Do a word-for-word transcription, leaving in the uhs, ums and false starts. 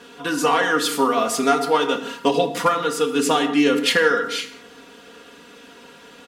desires for us, and that's why the, the whole premise of this idea of cherish.